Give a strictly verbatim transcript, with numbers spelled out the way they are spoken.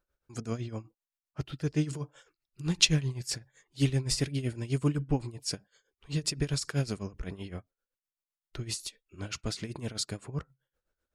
вдвоем. А тут это его начальница, Елена Сергеевна, его любовница. Ну, я тебе рассказывала про нее. То есть наш последний разговор?